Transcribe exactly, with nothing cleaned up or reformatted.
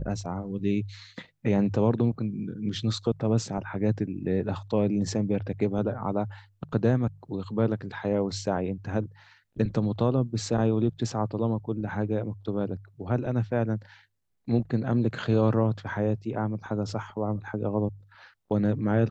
أسعى وليه. يعني أنت برضه ممكن مش نسقطها بس على الحاجات ال- الأخطاء اللي الإنسان بيرتكبها، لا، على إقدامك وإقبالك للحياة والسعي. أنت هل أنت مطالب بالسعي وليه بتسعى طالما كل حاجة مكتوبة لك؟ وهل أنا فعلا ممكن أملك خيارات في حياتي، أعمل حاجة صح وأعمل حاجة غلط وأنا معايا